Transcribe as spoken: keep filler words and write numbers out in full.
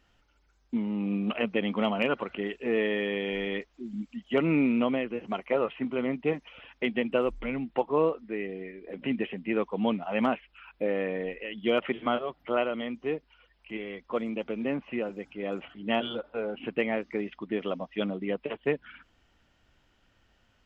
De ninguna manera, porque eh, yo no me he desmarcado, simplemente he intentado poner un poco de, en fin, de sentido común. Además, eh, yo he afirmado claramente que, con independencia de que al final eh, se tenga que discutir la moción el día trece,